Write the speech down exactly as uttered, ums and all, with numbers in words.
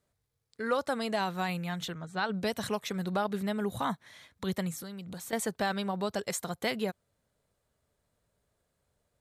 לא תמיד אהבה העניין של מזל, בטח לא כשמדובר בבני מלוכה. ברית הנישואים מתבססת פעמים רבות על אסטרטגיה.